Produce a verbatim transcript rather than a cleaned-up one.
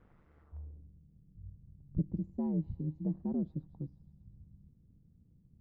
Потрясающе, у тебя хороший вкус.